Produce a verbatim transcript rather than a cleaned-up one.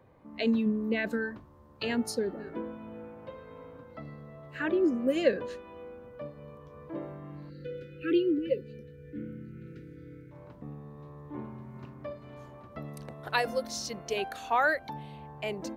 and you never answer them? How do you live? How do you live? I've looked to Descartes and